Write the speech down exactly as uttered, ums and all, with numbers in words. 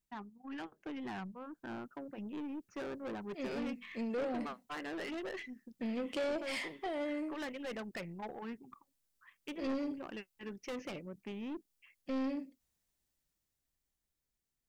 làm vui lắm, tôi đi làm á, không phải nghĩ gì hết trơn, rồi làm vừa Ừ, chơi, ừ, đúng rồi. không ai nói vậy hết á. Ừ, ok. Tôi cũng À, cũng là những người đồng cảnh ngộ ấy, cũng không ít nhất là ừ, cũng gọi là được chia sẻ một tí. ừ.